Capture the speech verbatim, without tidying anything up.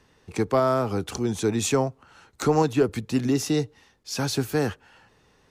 quelque part, trouver une solution. Comment Dieu a pu te laisser ça se faire?